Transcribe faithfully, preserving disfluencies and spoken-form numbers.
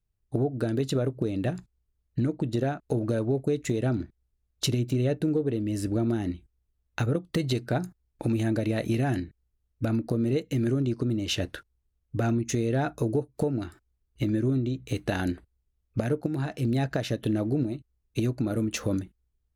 obw'okugamba eki barikwenda n'okugira obugabe bw'okwecweramu, kireetiire yatunga oburemeezi bw'amaani. Abarikutegyeka omu ihanga rya Iran bamukomire emirundi ikumi n'eshatu, bamucwera ogw'okukomwa emirundi etaano, barikumuha emyaka ashatu na gumwe ey'okumara omu kihome.